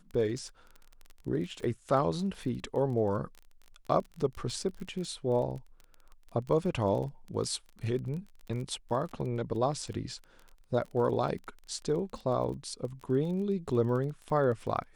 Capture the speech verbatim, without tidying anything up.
base reached a thousand feet or more. Up the precipitous wall above it all was hidden in sparkling nebulosities that were like still clouds of greenly glimmering fireflies.